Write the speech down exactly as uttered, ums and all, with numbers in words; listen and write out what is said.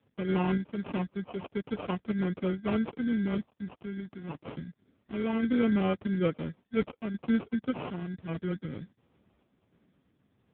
allowing from San Francisco to Sacramento runs in a northeasterly direction along the American River, which enters into San Pablo Bay.